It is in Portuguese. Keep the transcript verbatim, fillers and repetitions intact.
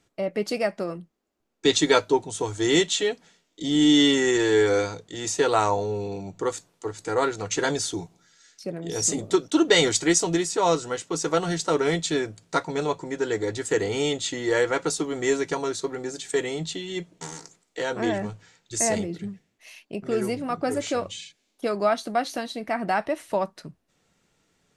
É petit gâteau. Petit gâteau com sorvete e, e sei lá, um prof, profiteroles, não, tiramisu. E, assim, Tiramisu. tu- tudo bem, os três são deliciosos, mas pô, você vai no restaurante, tá comendo uma comida legal, diferente, e aí vai pra sobremesa, que é uma sobremesa diferente e pff, é a É, mesma de é sempre. mesmo. Meio Inclusive, uma coisa que eu, broxante. que eu gosto bastante em cardápio é foto.